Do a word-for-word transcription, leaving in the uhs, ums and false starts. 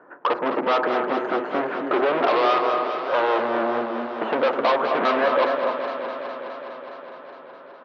Kosmetikmarke jetzt nicht so tief drin, aber ähm, ich finde das auch, ich finde, man merkt auch